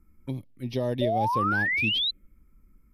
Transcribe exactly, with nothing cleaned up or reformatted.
majority of us are not teaching